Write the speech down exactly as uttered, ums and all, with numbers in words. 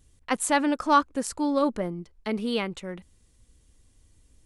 At seven o'clock the school opened, and he entered.